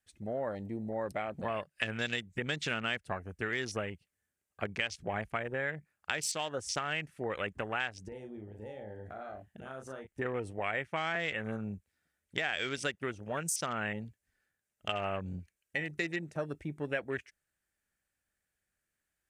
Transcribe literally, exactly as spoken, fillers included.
more and do more about that. Well, and then it, they mentioned on Knife Talk that there is like a guest Wi-Fi there. I saw the sign for it like the last day we were there. Oh. And I was like, there was Wi-Fi, and then yeah, it was like there was one sign. Um, and it, they didn't tell the people that were